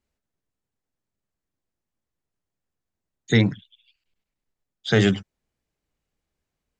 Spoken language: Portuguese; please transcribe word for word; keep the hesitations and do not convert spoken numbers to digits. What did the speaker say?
Sim, ou seja,